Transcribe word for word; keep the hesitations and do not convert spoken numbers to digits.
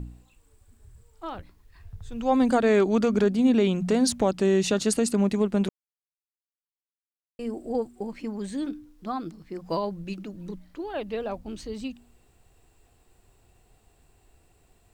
Sunt oameni care udă grădinile intens, poate și acesta este motivul pentru... O, o fi uzând, Doamne, o fi cu o butoaie de la, cum se zice.